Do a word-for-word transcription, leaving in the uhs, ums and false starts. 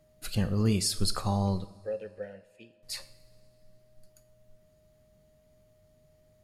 significant release was called Brother Brown Feet.